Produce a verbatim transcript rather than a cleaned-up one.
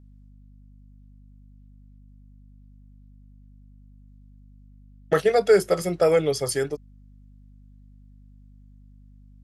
Imagínate estar sentado en los asientos